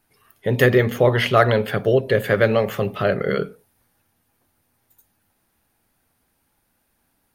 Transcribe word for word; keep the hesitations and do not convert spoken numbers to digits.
Hinter dem vorgeschlagenen Verbot der Verwendung von Palmöl.